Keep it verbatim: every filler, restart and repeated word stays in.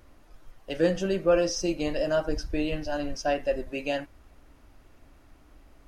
Eventually Barresi gained enough experience and insight that he began